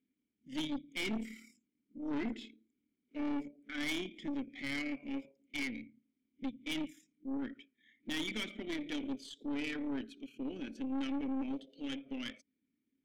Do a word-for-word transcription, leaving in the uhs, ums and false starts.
the nth root of a to the power of n. The nth root. Now you guys probably have dealt with square roots before. That's a number multiplied by itself.